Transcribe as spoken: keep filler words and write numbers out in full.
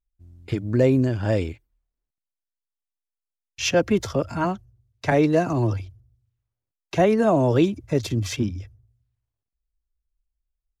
et Blaine Ray. Chapitre un. Kayla Henry. Kayla Henry est une fille.